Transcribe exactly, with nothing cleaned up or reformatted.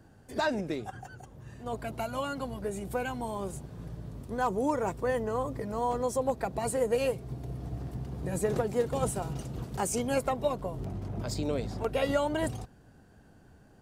Bastante. Nos catalogan como que si fuéramos unas burras, pues, ¿no? Que no, no somos capaces de, de hacer cualquier cosa. Así no es tampoco. Así no es. Porque hay hombres